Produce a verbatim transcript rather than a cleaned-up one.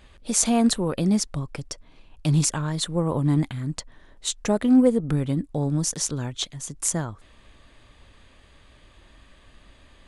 His hands were in his pocket, and his eyes were on an ant, struggling with a burden almost as large as itself.